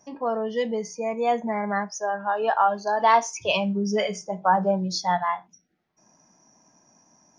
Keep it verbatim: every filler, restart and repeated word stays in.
این پروژه بسیاری از نرم افزارهای آزاد است که امروزه استفاده می‌شود.